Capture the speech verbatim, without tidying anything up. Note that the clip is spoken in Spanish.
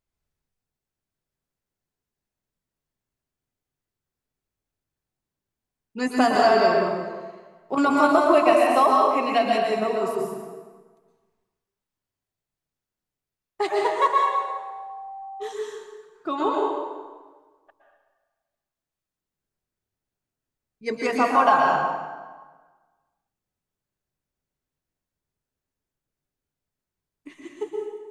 No es tan raro. Uno cuando juega stop generalmente lo usa. ¿Cómo? Y empieza por A.